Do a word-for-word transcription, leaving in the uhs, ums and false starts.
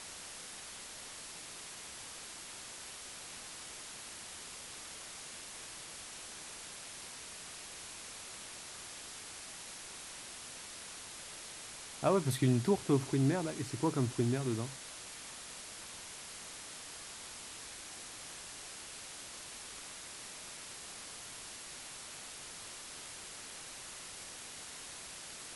Ah ouais, parce qu'une tourte aux fruits de mer, là, et c'est quoi comme fruits de mer dedans?